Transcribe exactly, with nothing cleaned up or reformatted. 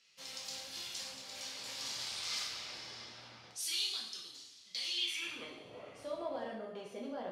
శ్రీమంతుడు daily serial సోమవారం నుండి శనివారం